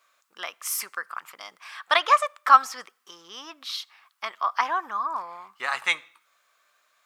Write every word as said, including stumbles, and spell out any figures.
like super confident. But I guess it comes with age, and uh, I don't know. Yeah, I think